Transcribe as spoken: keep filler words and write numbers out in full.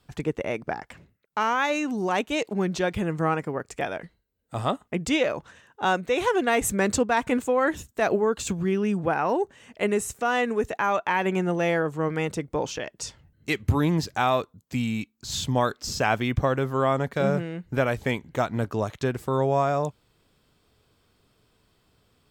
have to get the egg back. I like it when Jughead and Veronica work together. Uh-huh. I do. Um, they have a nice mental back and forth that works really well and is fun without adding in the layer of romantic bullshit. It brings out the smart, savvy part of Veronica mm-hmm. that I think got neglected for a while.